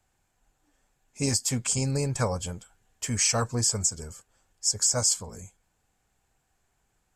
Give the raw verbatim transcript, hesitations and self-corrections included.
He is too keenly intelligent, too sharply sensitive, successfully.